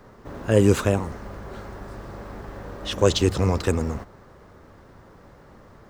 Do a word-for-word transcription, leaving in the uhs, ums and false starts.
Ah, les deux frères. Je crois qu'il est temps d'entrer maintenant.